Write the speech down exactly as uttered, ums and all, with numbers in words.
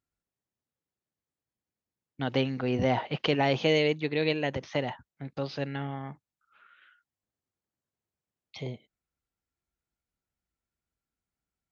No tengo idea. Es que la dejé de ver, yo creo que es la tercera. Entonces no. Sí.